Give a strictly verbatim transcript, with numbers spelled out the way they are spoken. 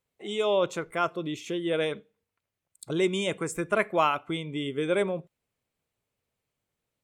Io ho cercato di scegliere le mie, queste tre qua, quindi vedremo un